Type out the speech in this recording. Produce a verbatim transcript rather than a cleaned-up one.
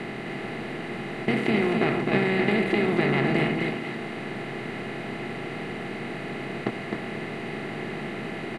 ได้ฟีลแบบเออได้ฟีลแบบนั้นเลย